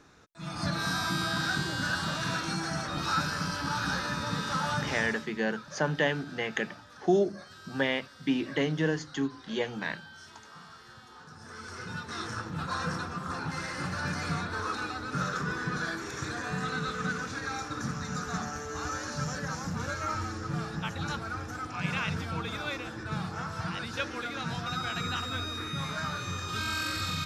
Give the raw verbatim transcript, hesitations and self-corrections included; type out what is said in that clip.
Haired figure, sometimes naked, who may be dangerous to young man.